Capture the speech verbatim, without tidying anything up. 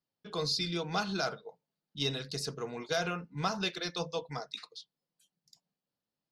el concilio más largo, y en el que se promulgaron más decretos dogmáticos.